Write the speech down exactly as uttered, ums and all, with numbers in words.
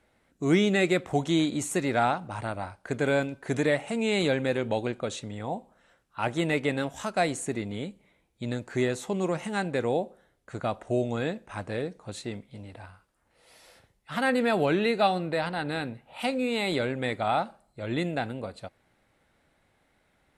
의인에게 복이 있으리라 말하라. 그들은 그들의 행위의 열매를 먹을 것이며 악인에게는 화가 있으리니 이는 그의 손으로 행한 대로 그가 보응을 받을 것임이니라. 하나님의 원리 가운데 하나는 행위의 열매가 열린다는 거죠.